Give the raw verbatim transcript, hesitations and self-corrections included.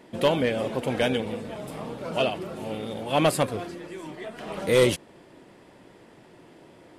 Temps, mais quand on gagne, on, voilà, on ramasse un peu. Et